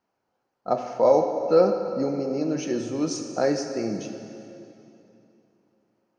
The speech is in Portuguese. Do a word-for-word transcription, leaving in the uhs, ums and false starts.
A falta e o menino Jesus a estende.